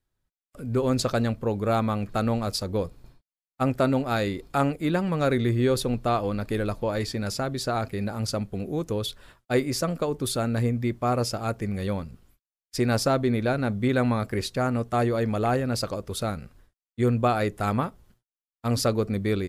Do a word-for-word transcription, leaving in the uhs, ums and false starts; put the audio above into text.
doon sa kanyang programang Tanong at Sagot. Ang tanong ay, ang ilang mga relihiyosong tao na kilala ko ay sinasabi sa akin na ang sampung utos ay isang kautusan na hindi para sa atin ngayon. Sinasabi nila na bilang mga Kristiyano tayo ay malaya na sa kautusan. Yun ba ay tama? Ang sagot ni Billy,